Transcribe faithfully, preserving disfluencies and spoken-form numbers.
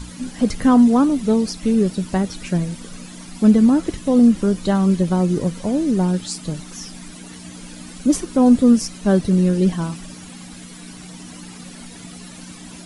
had come one of those periods of bad trade, when the market falling brought down the value of all large stocks. Mister Thornton's fell to nearly half.